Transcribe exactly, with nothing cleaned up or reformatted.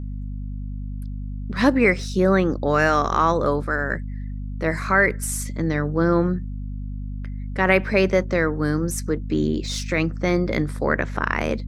Rub your healing oil all over their hearts and their womb. God, I pray that their wombs would be strengthened and fortified.